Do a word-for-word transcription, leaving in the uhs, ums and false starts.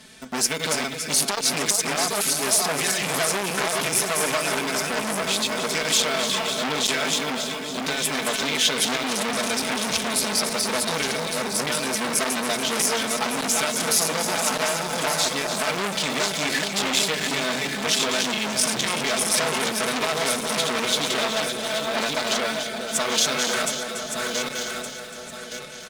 Niezwykle istotnych spraw jest to, w jakich warunkach instalowane wymiarowe właściwie. Po pierwsze ludzie, to jest najważniejsze, zmiany związane z funkcją prokuratury, zmiany związane także z administracją sądową, ale właśnie warunki, w jakich ci świetnie wyszkoleni sędziowie, asesorzy, referendarze, orzecznicze, ale także cały szereg